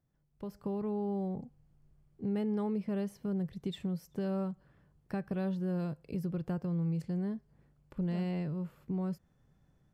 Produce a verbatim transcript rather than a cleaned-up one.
По-скоро мен много ми харесва на критичността как ражда изобретателно мислене, поне да. В моя